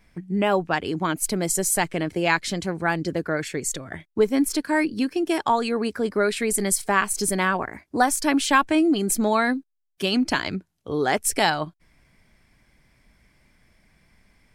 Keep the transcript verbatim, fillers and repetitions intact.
Nobody wants to miss a second of the action to run to the grocery store. With Instacart, you can get all your weekly groceries in as fast as an hour. Less time shopping means more game time. Let's go.